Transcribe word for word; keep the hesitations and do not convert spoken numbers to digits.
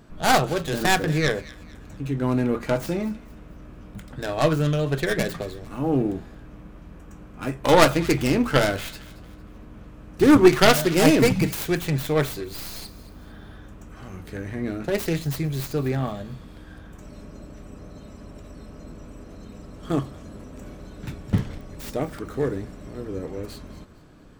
Oh, what just happened here? I think you're going into a cutscene? No, I was in the middle of a Tear Guys puzzle. Oh. I Oh, I think the game crashed. Dude, we crashed the game. I think it's switching sources. Okay, hang on. PlayStation seems to still be on. Huh. It stopped recording, whatever that was.